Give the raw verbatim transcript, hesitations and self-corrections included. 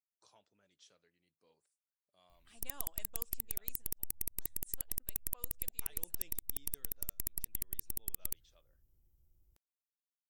complement each other. You need both. Um, I know, and both can yeah. be reasonable. So, like both can be. I reasonable. don't think either of them can be reasonable without each other.